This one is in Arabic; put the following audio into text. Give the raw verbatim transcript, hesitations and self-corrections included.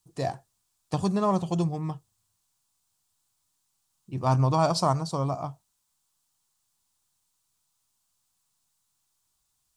بتاع. تاخدني انا ولا تاخدهم هما؟ يبقى الموضوع هيأثر على الناس ولا لا؟